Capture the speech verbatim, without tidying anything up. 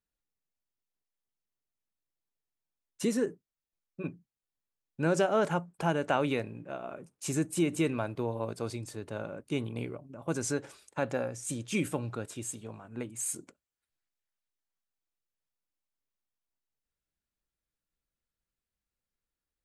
其实，嗯，哪吒二他他的导演呃，其实借鉴蛮多周星驰的电影内容的，或者是他的喜剧风格其实有蛮类似的。